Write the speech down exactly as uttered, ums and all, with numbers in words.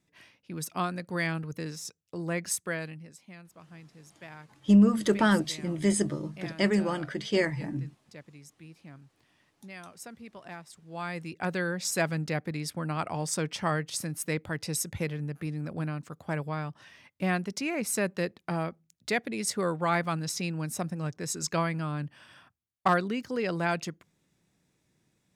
He was on the ground with his legs spread and his hands behind his back. He moved about, down, invisible, but and, everyone uh, could hear him. The deputies beat him. Now, some people asked why the other seven deputies were not also charged since they participated in the beating that went on for quite a while. And the D A said that uh, deputies who arrive on the scene when something like this is going on are legally allowed to